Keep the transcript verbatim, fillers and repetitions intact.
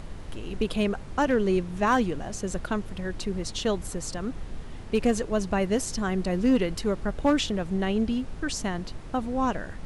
became utterly valueless as a comforter to his chilled system, because it was by this time diluted to a proportion of ninety percent of water.